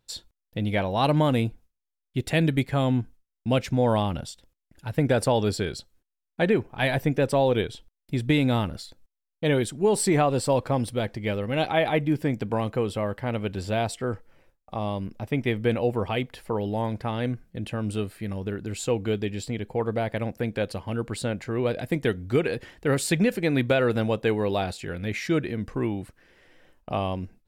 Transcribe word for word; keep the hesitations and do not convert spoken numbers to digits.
and you got a lot of money, you tend to become much more honest. I think that's all this is. I do. I, I think that's all it is. He's being honest. Anyways, we'll see how this all comes back together. I mean, I, I do think the Broncos are kind of a disaster. Um, I think they've been overhyped for a long time in terms of, you know, they're they're so good they just need a quarterback. I don't think that's one hundred percent true. I, I think they're good. They're significantly better than what they were last year, and they should improve. Um,